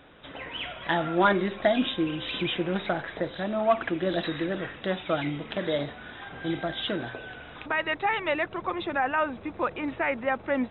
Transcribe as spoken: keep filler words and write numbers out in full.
I've won this time, she she should also accept. And we work together to develop Teso and Bukedea in particular. By the time Electoral Commission allows people inside their premises,